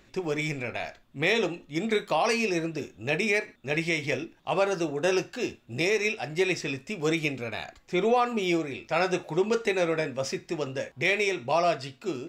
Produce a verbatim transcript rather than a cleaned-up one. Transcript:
வருகின்றனர். மேலும் இன்று காலையில் இருந்து நடிகர் நடிகைகள் அவரது உடலுக்கு நேரில் அஞ்சலி செலுத்தி வருகின்றனர். திருவான்மியூரில் தனது குடும்பத்தினருடன் வசித்து வந்த டேனியல் பாலாஜிக்கு